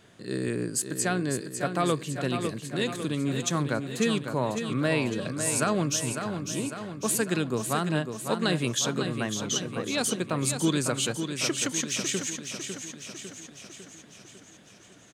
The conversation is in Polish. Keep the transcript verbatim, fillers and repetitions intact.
specjalny katalog inteligentny, który mi wyciąga tylko maile z załącznikami posegregowane od największego do najmniejszego. I ja sobie tam z góry zawsze siup, siup, siup, siup, siup, siup, siup, siup, siup.